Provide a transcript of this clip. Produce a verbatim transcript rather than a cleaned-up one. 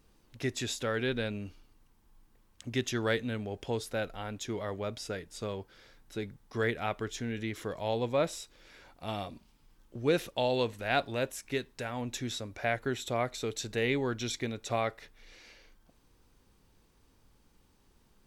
get you started and get you writing, and we'll post that onto our website. So it's a great opportunity for all of us. Um, with all of that, let's get down to some Packers talk. So today we're just going to talk